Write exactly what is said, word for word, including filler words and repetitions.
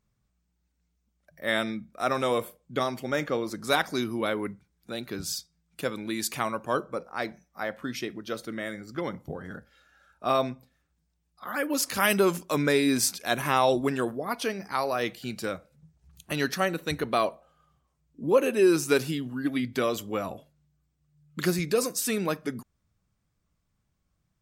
And I don't know if Don Flamenco is exactly who I would think is Kevin Lee's counterpart, but I, I appreciate what Justin Manning is going for here. Um, I was kind of amazed at how when you're watching Al Iaquinta and you're trying to think about what it is that he really does well, because he doesn't seem like the